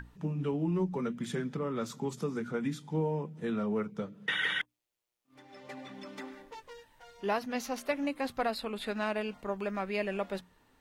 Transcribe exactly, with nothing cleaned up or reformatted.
Punto uno con epicentro a las costas de Jalisco, en La Huerta. Las mesas técnicas para solucionar el problema vial en López